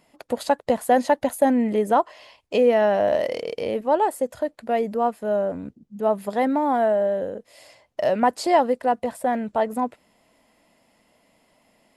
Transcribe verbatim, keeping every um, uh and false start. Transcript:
pour chaque personne. Chaque personne les a. Et, euh, et voilà, ces trucs, bah, ils doivent, euh, doivent vraiment euh, euh, matcher avec la personne. Par exemple,